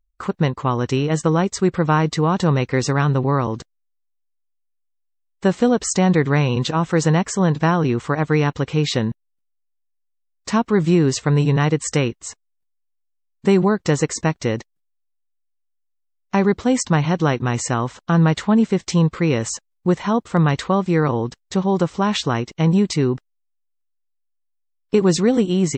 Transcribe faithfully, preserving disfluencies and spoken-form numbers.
equipment quality as the lights we provide to automakers around the world. The Philips Standard range offers an excellent value for every application. Top reviews from the United States. They worked as expected. I replaced my headlight myself, on my twenty fifteen Prius, with help from my twelve-year-old, to hold a flashlight and YouTube. It was really easy.